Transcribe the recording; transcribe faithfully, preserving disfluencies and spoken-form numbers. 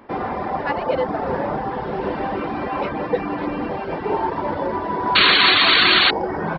I think it is over.